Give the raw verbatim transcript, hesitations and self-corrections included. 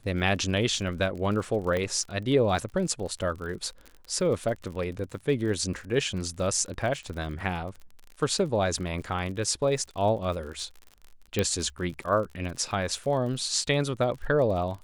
The imagination of that wonderful race idealized the principal star groups so effectively that the figures and traditions thus attached to them have, for civilized mankind, displaced all others. Just as Greek art in its highest forms stands without parallel